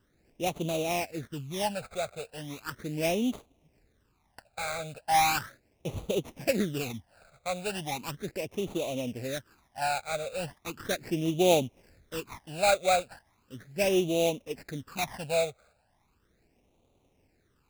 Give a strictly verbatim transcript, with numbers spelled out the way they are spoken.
Yakima Air is the warmest jacket in the Achen range, and uh, it's very warm. I'm really warm. I've just got a t-shirt on under here, uh, and it is exceptionally warm. It's lightweight, it's very warm, it's compressible.